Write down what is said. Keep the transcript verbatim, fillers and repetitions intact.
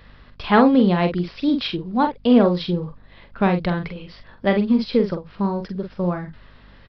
"Tell me, I beseech you, what ails you?" cried Dantes, letting his chisel fall to the floor.